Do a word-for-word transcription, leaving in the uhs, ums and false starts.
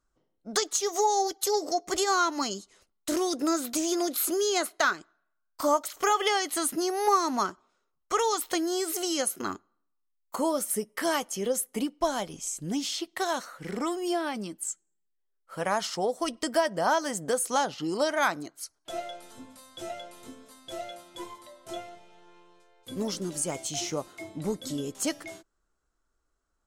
Да чего утюг упрямый? Трудно сдвинуть с места. Как справляется с ним мама? Просто неизвестно. Косы Кати растрепались, на щеках румянец. Хорошо хоть догадалась, да сложила ранец. Нужно взять еще букетик,